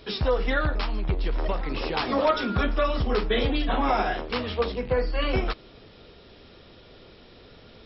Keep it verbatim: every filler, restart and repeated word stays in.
You're still here? I'm gonna get you a fucking shot. You're watching Goodfellas with a baby? Come on. You're supposed to get that thing.